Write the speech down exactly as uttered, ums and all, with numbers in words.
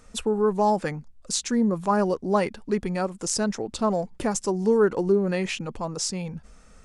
were revolving. A stream of violet light leaping out of the central tunnel cast a lurid illumination upon the scene.